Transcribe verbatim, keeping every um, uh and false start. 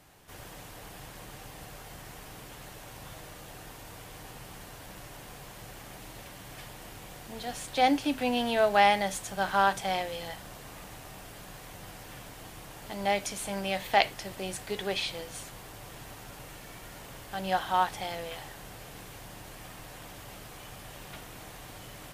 And just gently bringing your awareness to the heart area and noticing the effect of these good wishes on your heart area.